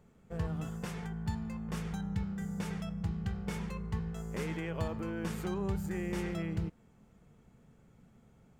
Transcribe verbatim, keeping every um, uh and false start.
Et les robes osées.